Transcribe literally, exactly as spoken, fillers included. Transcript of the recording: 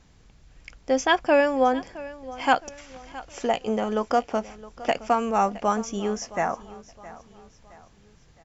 the south Korean won held flat in the local platform while bonds yields fell